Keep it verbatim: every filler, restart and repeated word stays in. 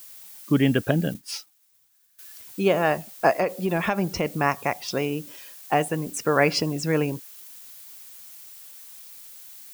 good independence. Yeah, uh, you know, having Ted Mack actually as an inspiration is really important.